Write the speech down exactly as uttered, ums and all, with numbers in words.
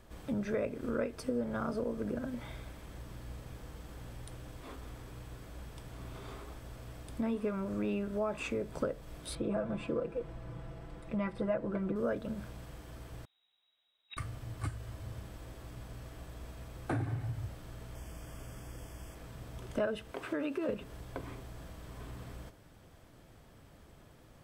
and drag it right to the nozzle of the gun. Now you can re-watch your clip, see how much you like it. And after that, we're going to do lighting. That was pretty good.